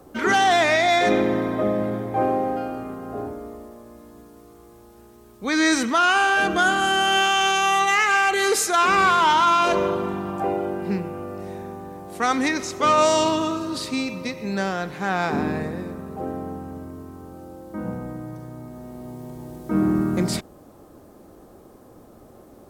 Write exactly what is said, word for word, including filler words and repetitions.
With his Bible at his side, from his foes he did not hide.